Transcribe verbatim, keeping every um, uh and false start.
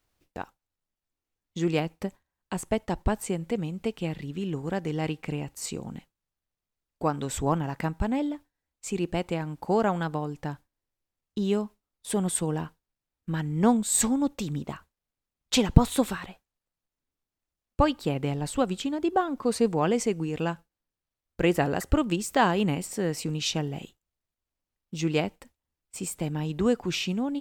Juliette aspetta pazientemente che arrivi l'ora della ricreazione. Quando suona la campanella, si ripete ancora una volta: io sono sola, ma non sono timida. Ce la posso fare. Poi chiede alla sua vicina di banco se vuole seguirla. Presa alla sprovvista, Inès si unisce a lei. Juliette sistema i due cuscinoni